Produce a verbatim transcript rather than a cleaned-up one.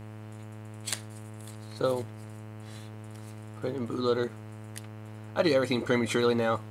So, print and bootloader. I do everything prematurely now.